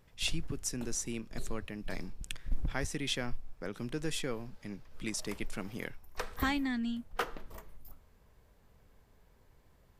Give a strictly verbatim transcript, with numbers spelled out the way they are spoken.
She puts in the same effort and time. Hi Sirisha, welcome to the show and please take it from here. Hi Nani.